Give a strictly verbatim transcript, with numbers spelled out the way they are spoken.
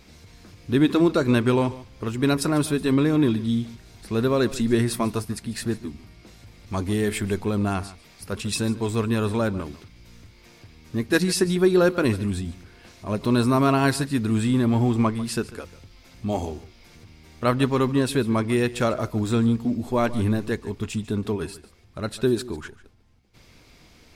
Kdyby tomu tak nebylo, proč by na celém světě miliony lidí sledovali příběhy z fantastických světů? Magie je všude kolem nás, stačí se jen pozorně rozhlédnout. Někteří se dívají lépe než druzí, ale to neznamená, že se ti druzí nemohou s magií setkat. Mohou. Pravděpodobně svět magie, čar a kouzelníků uchvátí hned, jak otočí tento list. Račte vyzkoušet.